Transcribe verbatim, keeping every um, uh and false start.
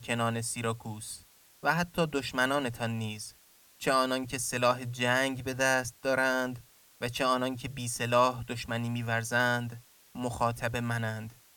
کنان سیراکوس و حتی دشمنانتان نیز، چه آنان که سلاح جنگ به دست دارند و چه آنان که بی سلاح دشمنی می‌ورزند، مخاطب منند.